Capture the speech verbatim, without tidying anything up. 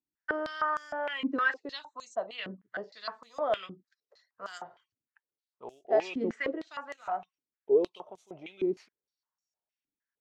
Ah, então acho que eu já fui, sabia? Acho que eu já fui um ano lá. Ou, ou acho que eles sempre fazem lá. Ou eu tô confundindo isso.